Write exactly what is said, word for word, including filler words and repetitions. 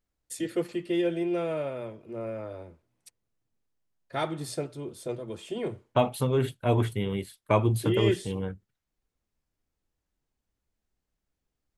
Recife eu fiquei ali na, na Cabo de Santo, Santo Agostinho. Cabo de Santo Agos- Agostinho, isso. Cabo de Santo Agostinho, Isso. né?